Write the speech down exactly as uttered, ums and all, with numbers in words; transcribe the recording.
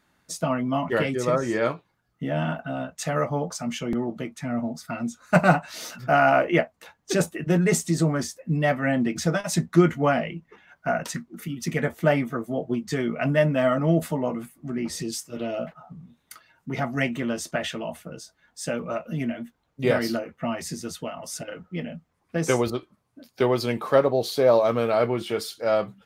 starring Mark Dracula, Gatiss. Yeah. Yeah, uh, Terrorhawks. I'm sure you're all big Terrorhawks fans. uh, yeah, just the list is almost never ending. So that's a good way uh, to, for you to get a flavor of what we do. And then there are an awful lot of releases that are, um, we have regular special offers. So, uh, you know, very yes. low prices as well. So, you know, there was a, there was an incredible sale. I mean, I was just, um,